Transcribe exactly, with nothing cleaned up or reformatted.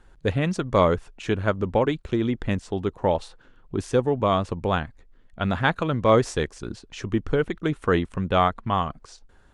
The hands of both should have the body clearly penciled across with several bars of black, and the hackle in both sexes should be perfectly free from dark marks.